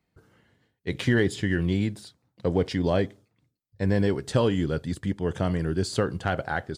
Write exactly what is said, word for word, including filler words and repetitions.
It curates to your needs of what you like. And then it would tell you that these people are coming or this certain type of act is